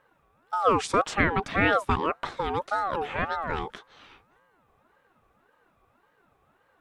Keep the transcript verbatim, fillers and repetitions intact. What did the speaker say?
You're so traumatized that you're panicking and having, like,